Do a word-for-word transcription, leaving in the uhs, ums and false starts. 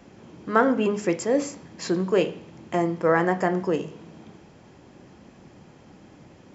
Mung Bean Fritters Soon Kuih and Peranakan Kueh